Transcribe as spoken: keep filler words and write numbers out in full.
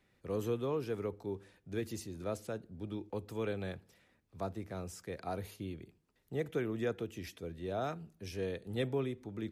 rozhodol, že v roku dvetisícdvadsať budú otvorené vatikánske archívy. Niektorí ľudia totiž tvrdia, že neboli publikované